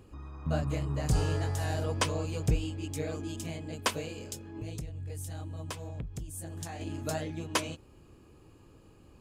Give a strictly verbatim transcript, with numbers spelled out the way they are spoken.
Pagandahin ang araw ko, yung baby girl, di ka nag-fail. Ngayon kasama mo, isang high value mate.